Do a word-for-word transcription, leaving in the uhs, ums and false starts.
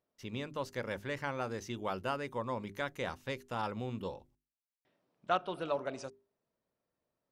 cimientos que reflejan la desigualdad económica que afecta al mundo. Datos de la Organización